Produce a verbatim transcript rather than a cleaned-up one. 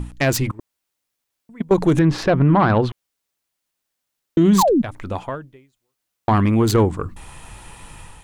as he grew every book within seven miles after the hard day's work farming was over.